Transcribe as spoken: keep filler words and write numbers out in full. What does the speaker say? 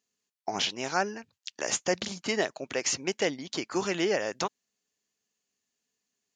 En général, la stabilité d'un complexe métallique est corrélée à la densité.